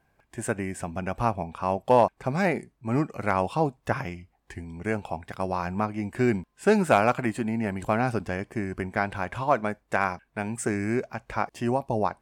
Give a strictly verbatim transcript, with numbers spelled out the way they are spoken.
ทฤษฎีสัมพันธภาพของเขาก็ทำให้มนุษย์เราเข้าใจถึงเรื่องของจักรวาลมากยิ่งขึ้นซึ่งสารคดีชุดนี้เนี่ยมีความน่าสนใจก็คือเป็นการถ่ายทอดมาจากหนังสืออัฏฐชีวประวัติ